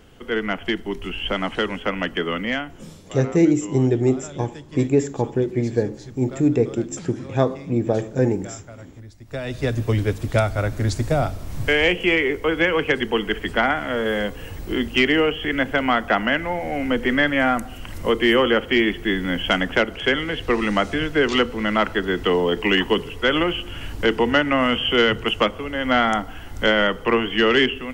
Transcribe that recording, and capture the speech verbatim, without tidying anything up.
Είναι αυτοί που τους αναφέρουν σαν Μακεδονία. Cathay is in the midst of biggest corporate revamp in two decades to help revive earnings. Έχει αντιπολιτευτικά χαρακτηριστικά. Έχει, όχι αντιπολιτευτικά, ε, κυρίως είναι θέμα καμένου, με την έννοια ότι όλοι αυτοί στις ανεξάρτητους Έλληνες προβληματίζονται, βλέπουν να έρχεται το εκλογικό τους τέλος, επομένως προσπαθούν να προσδιορίσουν